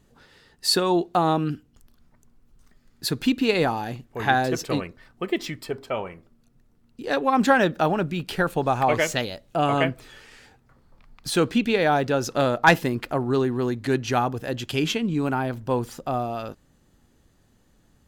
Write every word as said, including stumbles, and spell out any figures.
So, um, so P P A I oh, has you're tiptoeing. A, Look at you tiptoeing. Yeah, well, I'm trying to. I want to be careful about how okay. I say it. Um, okay. So P P A I does, uh, I think, a really, really good job with education. You and I have both uh,